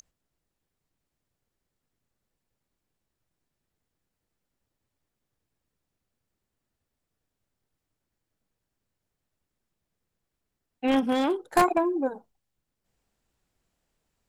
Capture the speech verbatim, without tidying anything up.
Uhum, caramba.